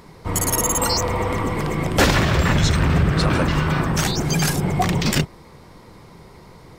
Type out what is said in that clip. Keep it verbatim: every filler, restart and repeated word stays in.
Заходи.